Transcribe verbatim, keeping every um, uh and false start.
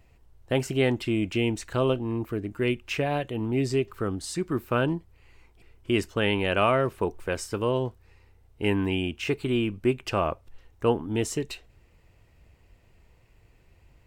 Thanks again to James Culleton for the great chat and music from Superfun. He is playing at our folk festival in the Chickadee Big Top. Don't miss it.